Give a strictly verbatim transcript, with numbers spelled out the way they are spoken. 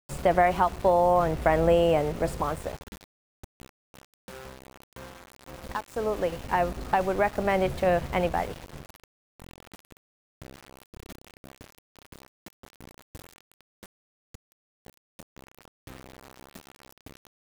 They're very helpful and friendly and responsive. Absolutely. I, I would recommend it to anybody.